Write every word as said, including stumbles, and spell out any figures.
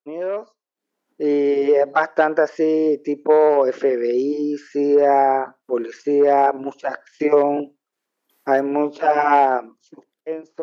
Unidos y es bastante así, tipo F B I, C I A, policía, mucha acción, hay mucha suspenso.